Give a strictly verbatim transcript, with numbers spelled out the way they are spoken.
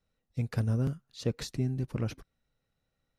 En Canadá se extiende por las provincias